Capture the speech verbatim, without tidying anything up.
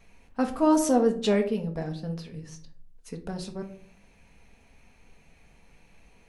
Of course I was joking about interest. Sieht man schon mal.